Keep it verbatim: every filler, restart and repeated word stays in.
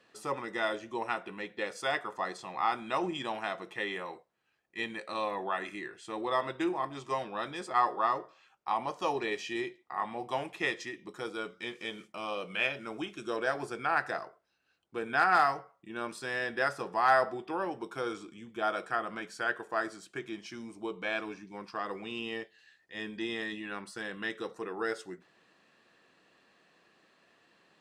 some of the guys you're going to have to make that sacrifice on. I know he don't have a K O in uh right here. So what I'm going to do, I'm just going to run this out route. I'm going to throw that shit. I'm going to go catch it because of, in, in uh, Madden a week ago, that was a knockout. But now, you know what I'm saying, that's a viable throw because you got to kind of make sacrifices, pick and choose what battles you're going to try to win, and then, you know what I'm saying, make up for the rest with